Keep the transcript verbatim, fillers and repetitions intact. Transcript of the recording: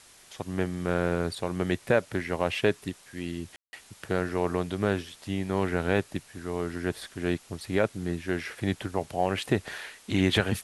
sur le même, euh, sur le même étape, je rachète et puis, et puis un jour au lendemain, je dis non, j'arrête et puis je, je jette ce que j'avais comme cigarette, mais je, je finis toujours par en acheter. Et j'arrive